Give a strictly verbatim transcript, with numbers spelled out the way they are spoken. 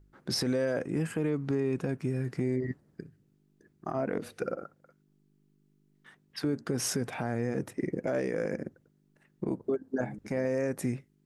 بس لا يخرب بيتك يا كي. عرفت. سويت قصة حياتي، أيوة. وكل حكاياتي.